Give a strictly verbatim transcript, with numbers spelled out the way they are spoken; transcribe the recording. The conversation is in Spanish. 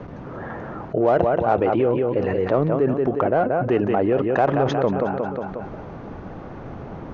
Ward averió el alerón del Pucará del mayor Carlos Thompson.